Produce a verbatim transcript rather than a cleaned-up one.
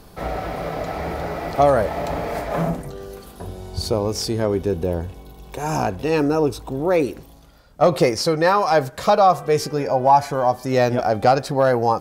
All right. So let's see how we did there. God damn, that looks great. Okay, so now I've cut off basically a washer off the end. Yep. I've got it to where I want.